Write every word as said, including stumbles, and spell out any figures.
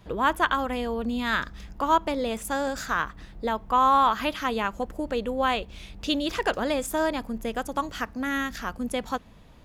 หรือว่าจะเอาเร็วเนี่ยก็เป็นเลเซอร์ค่ะแล้วก็ให้ทายาควบคู่ไปด้วยทีนี้ถ้าเกิดว่าเลเซอร์เนี่ยคุณเจก็จะต้องพักหน้าค่ะคุณเจพอ